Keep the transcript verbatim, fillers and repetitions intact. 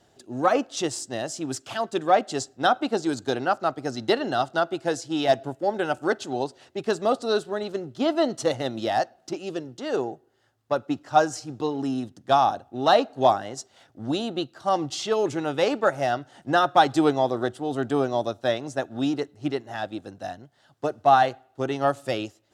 righteousness. He was counted righteous, not because he was good enough, not because he did enough, not because he had performed enough rituals, because most of those weren't even given to him yet to even do, but because he believed God. Likewise, we become children of Abraham, not by doing all the rituals or doing all the things that we did, he didn't have even then, but by putting our faith